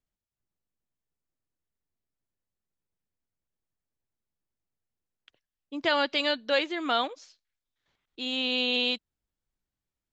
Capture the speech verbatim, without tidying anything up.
Então, eu tenho dois irmãos e